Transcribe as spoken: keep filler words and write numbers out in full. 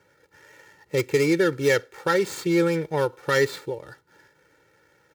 It could either be a price ceiling or a price floor.